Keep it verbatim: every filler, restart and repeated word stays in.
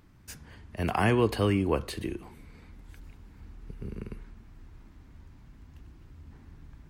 and I will tell you what to do. Hmm.